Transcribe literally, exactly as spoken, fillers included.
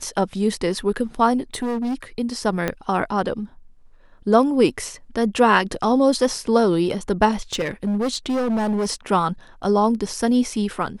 nights of Eustace were confined to a week in the summer or autumn. Long weeks that dragged almost as slowly as the bath chair in which the old man was drawn along the sunny sea front.